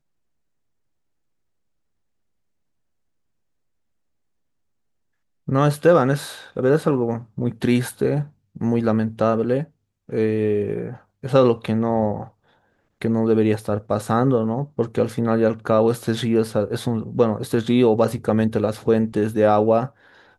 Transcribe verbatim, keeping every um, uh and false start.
No, Esteban, es, la verdad es algo muy triste, muy lamentable. eh, es algo que no, que no debería estar pasando, ¿no? Porque al final y al cabo este río es, a- es un, bueno, este río, básicamente las fuentes de agua